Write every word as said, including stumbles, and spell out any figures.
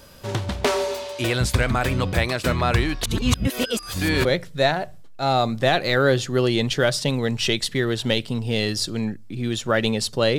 Elen strömmar in och pengar strömmar ut. Quick, that um, that era is really interesting when Shakespeare was making his, when he was writing his play.